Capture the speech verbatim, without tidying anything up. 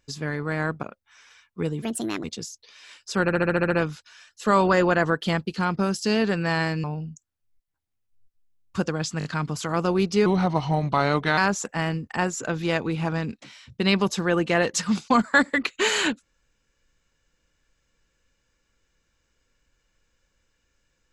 is very rare, but really rinsing them. We just sort of throw away whatever can't be composted and then put the rest in the composter. Although we do have a home biogas, and as of yet, we haven't been able to really get it to work.